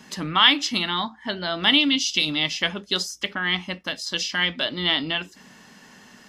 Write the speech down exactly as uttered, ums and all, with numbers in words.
to my channel. Hello, my name is Jamish. I hope you'll stick around and hit that subscribe button and that notification